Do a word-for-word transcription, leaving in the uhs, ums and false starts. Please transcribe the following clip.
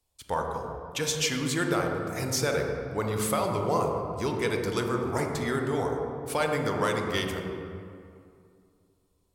Sparkle. Just choose your diamond and setting. When you've found the one, you'll get it delivered right to your door. Finding the right engagement